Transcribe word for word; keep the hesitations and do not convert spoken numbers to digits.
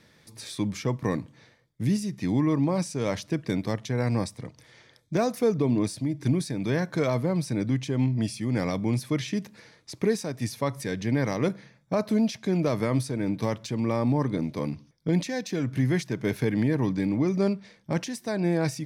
sub șopron. Vizitiul urma să aștepte întoarcerea noastră. De altfel, domnul Smith nu se îndoia că aveam să ne ducem misiunea la bun sfârșit spre satisfacția generală atunci când aveam să ne întoarcem la Morganton. În ceea ce îl privește pe fermierul din Wilden, acesta ne asigură